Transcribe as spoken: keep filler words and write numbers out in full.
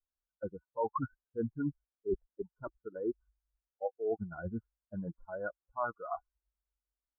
as a focused sentence, it encapsulates or organizes an entire paragraph.